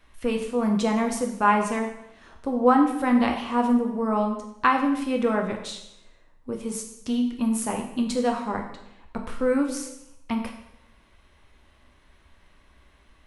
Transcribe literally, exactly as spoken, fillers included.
faithful and generous advisor, the one friend I have in the world, Ivan Fyodorovich, with his deep insight into the heart, approves and